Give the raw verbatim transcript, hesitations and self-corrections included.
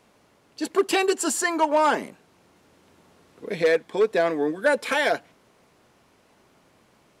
Just pretend it's a single line. Go ahead, pull it down. We're, we're going to tie a